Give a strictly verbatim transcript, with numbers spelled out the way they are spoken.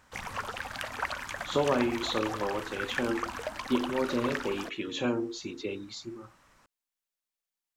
所謂順我者昌，逆我者被嫖娼，是這意思嗎？